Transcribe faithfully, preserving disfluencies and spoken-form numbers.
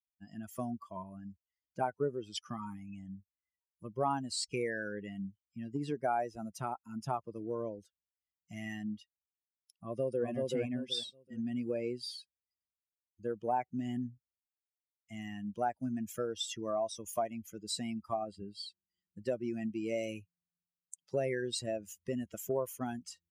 in a phone call, and Doc Rivers is crying, and LeBron is scared, and you know these are guys on the top on top of the world, and although they're although entertainers they're, they're, in many ways, they're black men and black women first who are also fighting for the same causes. The W N B A players have been at the forefront